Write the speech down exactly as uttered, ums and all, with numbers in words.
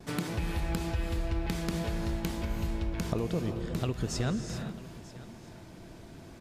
Hallo Tobi. Hallo Christian.